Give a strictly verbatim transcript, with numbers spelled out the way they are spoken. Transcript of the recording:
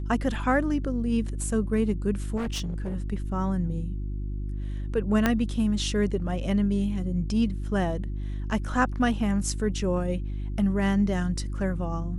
I could hardly believe that so great a good fortune could have befallen me. But when I became assured that my enemy had indeed fled, I clapped my hands for joy and ran down to Clerval.